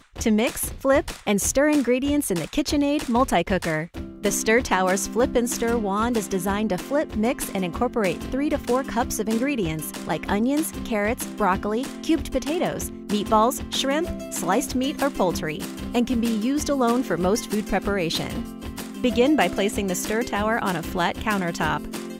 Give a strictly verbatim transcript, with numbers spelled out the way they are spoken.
To mix, flip, and stir ingredients in the KitchenAid multi-cooker. The Stir Tower's Flip and Stir wand is designed to flip, mix, and incorporate three to four cups of ingredients like onions, carrots, broccoli, cubed potatoes, meatballs, shrimp, sliced meat, or poultry, and can be used alone for most food preparation. Begin by placing the Stir Tower on a flat countertop.